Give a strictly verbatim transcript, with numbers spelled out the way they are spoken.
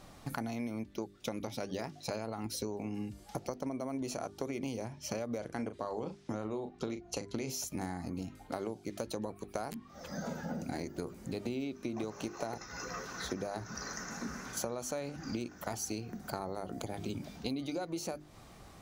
Karena ini untuk contoh saja, saya langsung, atau teman-teman bisa atur ini ya, saya biarkan default, lalu klik checklist. Nah ini, lalu kita coba putar. Nah itu, jadi video kita sudah selesai dikasih color grading. Ini juga bisa